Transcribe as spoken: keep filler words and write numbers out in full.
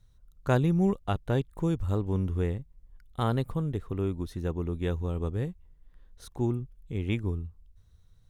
কালি মোৰ আটাইতকৈ ভাল বন্ধুৱে আন এখন দেশলৈ গুচি যাবলগীয়া হোৱাৰ বাবে স্কুল এৰি গ'ল।